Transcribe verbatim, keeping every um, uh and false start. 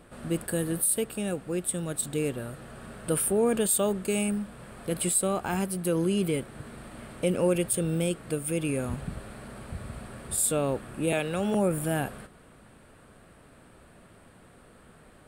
because it's taking up way too much data. The Forward Assault game that you saw, I had to delete it in order to make the video. So yeah, no more of that.